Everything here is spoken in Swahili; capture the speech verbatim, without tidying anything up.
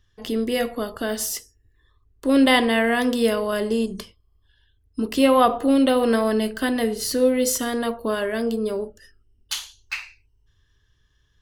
Kimbia kwa kasi. Punda ana rangi ya waridi. Mkia wa punda unaonekana vizuri sana kwa rangi nyeupe.